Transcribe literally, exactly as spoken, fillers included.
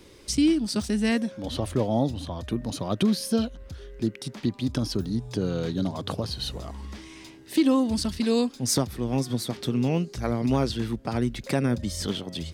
Si, bonsoir C Z. Bonsoir Florence, bonsoir à toutes, bonsoir à tous. Les petites pépites insolites, il euh, y en aura trois ce soir. Philo, bonsoir Philo. Bonsoir Florence, bonsoir tout le monde. Alors moi, je vais vous parler du cannabis aujourd'hui.